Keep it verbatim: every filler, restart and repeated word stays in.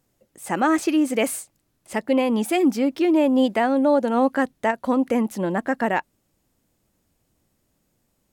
サマーシリーズです。昨年にせんじゅうきゅうねんにダウンロードの多かったコンテンツの中から